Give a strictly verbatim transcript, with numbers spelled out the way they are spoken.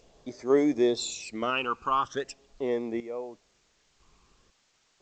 through this minor prophet in the Old